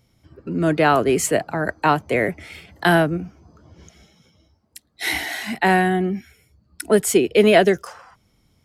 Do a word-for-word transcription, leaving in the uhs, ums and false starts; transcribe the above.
modalities that are out there. Um, and let's see, any other